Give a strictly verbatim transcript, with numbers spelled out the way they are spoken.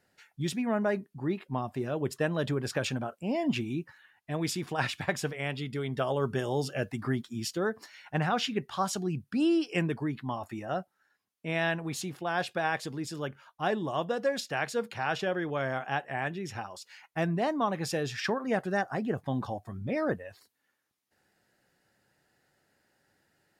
used to be run by Greek mafia, which then led to a discussion about Angie. And we see flashbacks of Angie doing dollar bills at the Greek Easter and how she could possibly be in the Greek mafia. And we see flashbacks of Lisa's like, I love that there's stacks of cash everywhere at Angie's house. And then Monica says, shortly after that, I get a phone call from Meredith.